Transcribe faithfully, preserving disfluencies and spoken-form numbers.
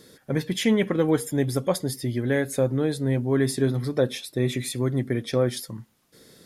Обеспечение продовольственной безопасности является одной из наиболее серьезных задач, стоящих сегодня перед человечеством.